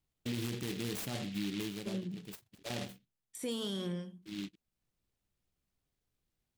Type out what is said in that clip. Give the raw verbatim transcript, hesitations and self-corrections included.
L G P D, sabe, de Lei Geral de Sim. Proteção de Dados. Sim. E